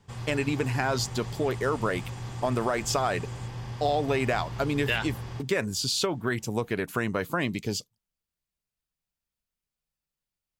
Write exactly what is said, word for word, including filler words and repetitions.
and it even has deploy air brake on the right side, all laid out. I mean, if, yeah. if again, this is so great to look at it frame by frame, because